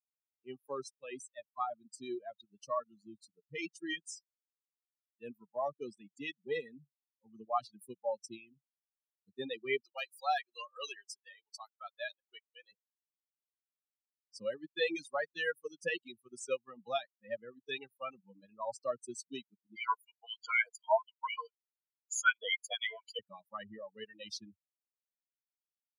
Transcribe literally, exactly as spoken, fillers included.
in first place at five and two after the Chargers lose to the Patriots. Denver Broncos, they did win over the Washington football team, but then they waved the white flag a little earlier today. We'll talk about that in a quick minute. So everything is right there for the taking for the Silver and Black. They have everything in front of them, and it all starts this week with the New York Football Giants on the road. Sunday, ten a.m. kickoff right here on Raider Nation